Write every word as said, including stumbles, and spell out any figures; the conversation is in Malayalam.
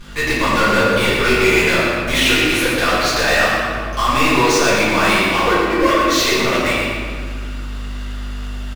രണ്ടായിരത്തി പന്ത്രണ്ട് ഏപ്രിൽ ഏഴിന് വിഷ്വൽ ഇഫക്റ്റ് ആർട്ടിസ്റ്റായ അമേ ഗോസാവിയുമായി അവൾ വിവാഹ നിശ്ചയം നടത്തി.